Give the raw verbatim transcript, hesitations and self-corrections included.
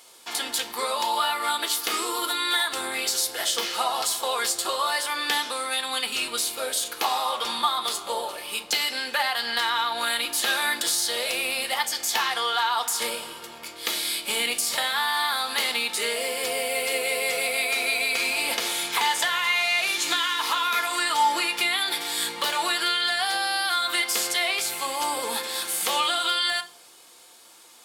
To grow, I rummage through the memories, a special pause for his toys, remembering when he was first called a mama's boy. He didn't bat an eye when he turned to say, that's a title I'll take anytime, any day. As I age, my heart will weaken, but with love it stays full, full of love.